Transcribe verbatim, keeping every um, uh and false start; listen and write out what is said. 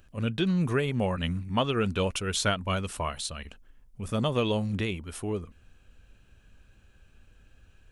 On a dim grey morning, mother and daughter sat by the fireside, with another long day before them.